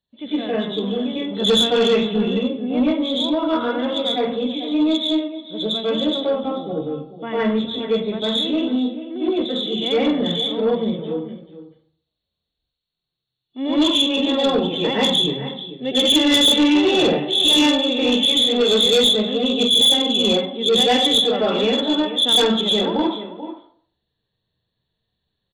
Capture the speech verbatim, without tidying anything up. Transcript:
Разумите, госпоже Юлии, нет ни слова о нашей отечественнице, госпоже Столпаковой. Памяти этой последней мы не посвящаем наш скромный труд. Мученики науки один. Начиная с Галилея, все они перечислены в известной книге «Титания», издательство Павленкова, Санкт-Петербург,